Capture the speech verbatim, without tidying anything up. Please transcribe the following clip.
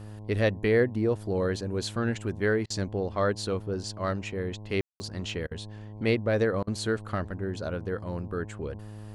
It had bare deal floors and was furnished with very simple hard sofas, armchairs, tables, and chairs, made by their own serf carpenters out of their own birch wood.